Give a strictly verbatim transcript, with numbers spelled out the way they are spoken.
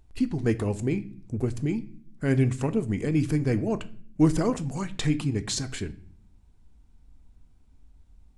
People make of me, with me, and in front of me anything they want, without my taking exception.